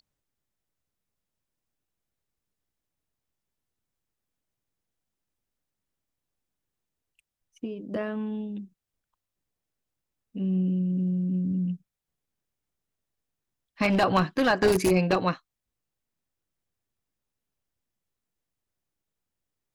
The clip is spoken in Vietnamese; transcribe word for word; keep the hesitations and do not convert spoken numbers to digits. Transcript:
Chị đang ừm, hành động à? Tức là từ chị hành động à?